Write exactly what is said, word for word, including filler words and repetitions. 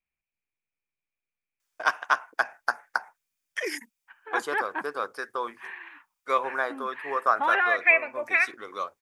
Thôi chết rồi, chết rồi, chết tôi. Cơ hôm nay tôi thua toàn Thôi, thật thôi, rồi, phê tôi bằng không câu thể khác. chịu được rồi.